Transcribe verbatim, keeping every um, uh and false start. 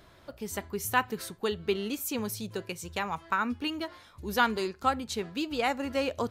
che se acquistate su quel bellissimo sito che si chiama Pumpling usando il codice V V Everyday